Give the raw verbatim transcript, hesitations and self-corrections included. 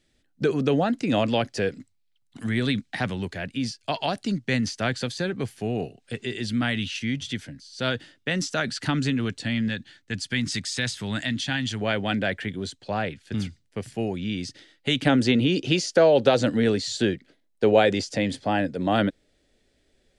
The the one thing I'd like to really have a look at is I think Ben Stokes, I've said it before, has made a huge difference. So Ben Stokes comes into a team that, that's been successful and changed the way one-day cricket was played for, mm. for four years. He comes in, he, his style doesn't really suit the way this team's playing at the moment.